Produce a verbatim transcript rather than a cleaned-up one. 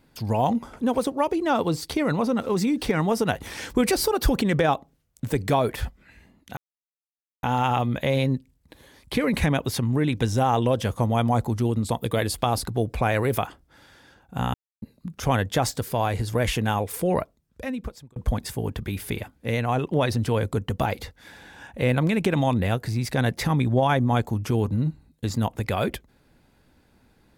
wrong. No, was it Robbie? No, it was Kieran, wasn't it? It was you, Kieran, wasn't it? We were just sort of talking about the goat. Um, and Kieran came up with some really bizarre logic on why Michael Jordan's not the greatest basketball player ever, uh, trying to justify his rationale for it. And he put some good points forward, to be fair. And I always enjoy a good debate. And I'm going to get him on now because he's going to tell me why Michael Jordan is not the GOAT.